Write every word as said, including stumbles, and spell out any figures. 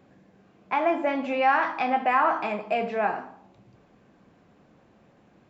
Alexandria Anabelle and Edra